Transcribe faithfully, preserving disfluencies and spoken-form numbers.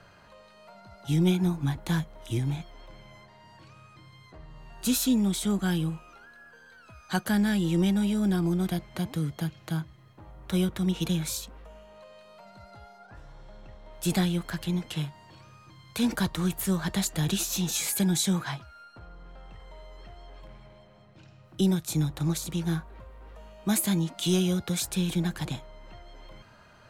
夢のまた夢。自身の生涯を儚い夢のようなものだったと歌った豊臣秀吉。時代を駆け抜け天下統一を果たした立身出世の生涯。命の灯火がまさに消えようとしている中で、